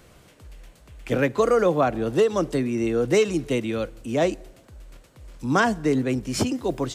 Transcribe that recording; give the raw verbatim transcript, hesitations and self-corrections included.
que recorro los barrios de Montevideo, del interior, y hay más del veinticinco por ciento